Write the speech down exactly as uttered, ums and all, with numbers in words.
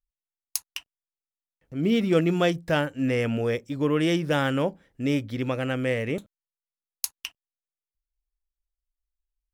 Mirioni maita nemwe igũrũ rĩa ithano nĩ ngiri magana merĩ.